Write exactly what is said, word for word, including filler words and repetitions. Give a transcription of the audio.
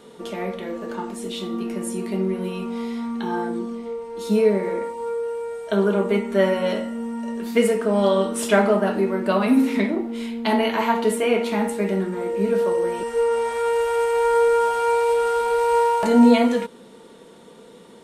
character of the composition, because you can really um, hear a little bit the physical struggle that we were going through, and it, I have to say it transferred in a very beautiful way. In the end, it